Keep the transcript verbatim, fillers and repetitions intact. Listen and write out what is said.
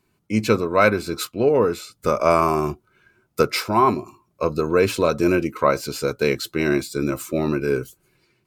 each of the writers explores the uh, the trauma of the racial identity crisis that they experienced in their formative